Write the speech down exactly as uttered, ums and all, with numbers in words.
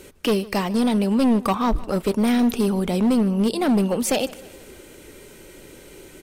Kể cả như là nếu mình có học ở Việt Nam thì hồi đấy mình nghĩ là mình cũng sẽ